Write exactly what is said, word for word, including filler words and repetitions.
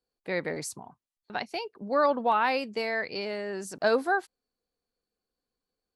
Very, very small. I think worldwide there is over